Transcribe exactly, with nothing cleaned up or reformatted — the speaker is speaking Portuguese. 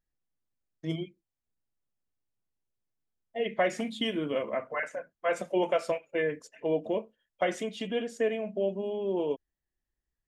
Sim. É, e faz sentido, a- a- com essa, com essa colocação que você, que você colocou, faz sentido eles serem um povo